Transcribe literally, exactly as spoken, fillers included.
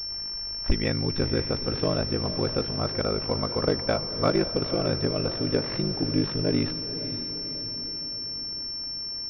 Si bien muchas de estas personas llevan puesta su máscara de forma correcta, varias personas llevan la suya sin cubrir su nariz.